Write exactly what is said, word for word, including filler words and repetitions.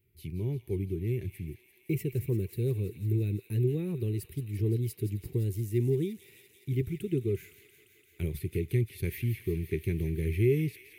qui manque pour lui donner un tuyau. Et cet informateur, Noam Anwar, dans l'esprit du journaliste du Point Aziz Zemouri, il est plutôt de gauche. Alors c'est quelqu'un qui s'affiche comme quelqu'un d'engagé,